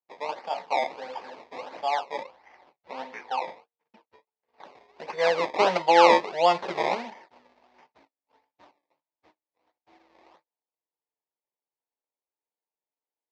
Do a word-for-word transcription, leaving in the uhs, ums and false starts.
Basta software for socket and before. Okay guys, we'll turn the board once again.